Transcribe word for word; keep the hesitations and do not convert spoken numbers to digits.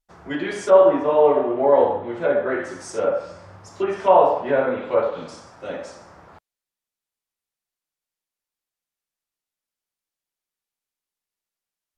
We do sell these all over the world. We've had great success. So please call us if you have any questions. Thanks.